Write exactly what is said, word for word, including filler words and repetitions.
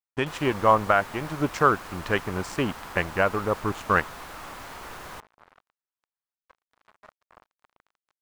Then she had gone back into the church and taken a seat and gathered up her strength.